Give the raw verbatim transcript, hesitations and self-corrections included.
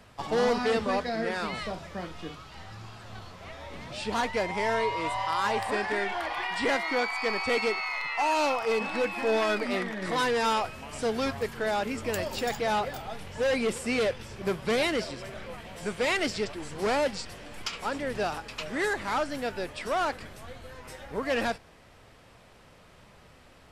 Hold oh, him up now. Shotgun Harry is eye-centered. Jeff Cook's going to take it all in good form and climb out, salute the crowd. He's going to check out. There you see it. The van is just, the van is just wedged under the rear housing of the truck. We're going to have